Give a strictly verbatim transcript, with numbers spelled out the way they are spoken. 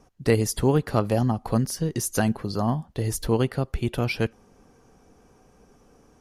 Der Historiker Werner Conze ist sein Cousin, der Historiker Peter Schött.